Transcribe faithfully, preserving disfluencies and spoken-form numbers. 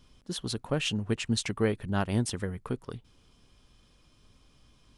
This was a question which Mister Gray could not answer very quickly.